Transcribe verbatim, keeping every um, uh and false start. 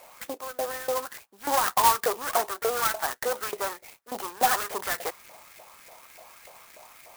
people in the room. You are all good. You opened the door for a good reason. You do not misconstruct yourself.